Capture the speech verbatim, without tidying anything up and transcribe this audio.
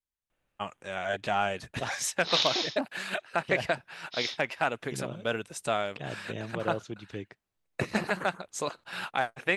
Oh, yeah, I died. So I, I Yeah, got I, I gotta pick you know something what? better this time. God damn, what else would you pick? So I think